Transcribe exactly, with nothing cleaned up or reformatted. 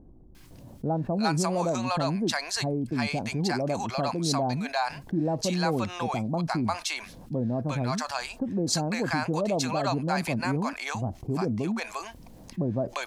Làn sóng hồi hương lao động tránh dịch hay tình trạng thiếu hụt lao động sau Tết Nguyên đán chỉ là phần nổi của tảng băng chìm, bởi nó cho thấy sức đề kháng của thị trường lao động tại Việt Nam còn yếu và thiếu bền vững. Bởi vậy,